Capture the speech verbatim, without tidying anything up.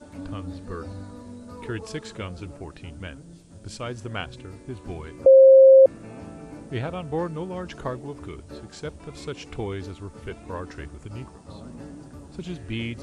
Tons burden. Carried six guns and fourteen men, besides the master, his boy. We had on board no large cargo of goods, except of such toys as were fit for our trade with the Negroes, such as beads,